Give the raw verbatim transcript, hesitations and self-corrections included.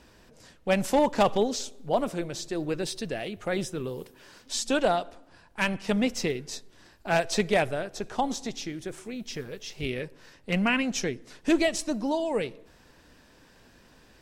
When four couples, one of whom are still with us today, praise the Lord, stood up and committed uh, together to constitute a free church here in Manningtree. Who gets the glory?